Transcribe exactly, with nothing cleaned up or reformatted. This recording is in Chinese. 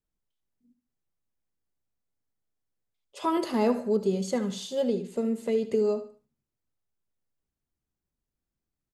窗台蝴蝶向诗里纷飞的。